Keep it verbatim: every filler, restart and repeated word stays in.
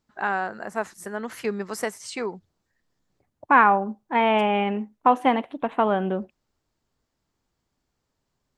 a- essa cena no filme. Você assistiu? Qual? É... Qual cena que tu tá falando?